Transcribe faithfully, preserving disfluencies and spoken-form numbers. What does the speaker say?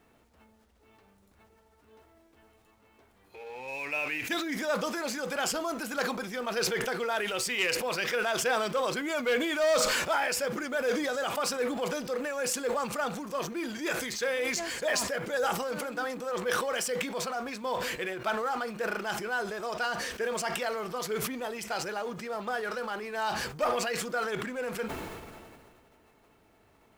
Hola, vicios y ciudadanos y doteras, amantes de la competición más espectacular y los eSports en general, sean todos bienvenidos a este primer día de la fase de grupos del torneo S L One Frankfurt dos mil dieciséis. Este pedazo de enfrentamiento de los mejores equipos ahora mismo en el panorama internacional de Dota. Tenemos aquí a los dos finalistas de la última Major de Manila. Vamos a disfrutar del primer enfrentamiento.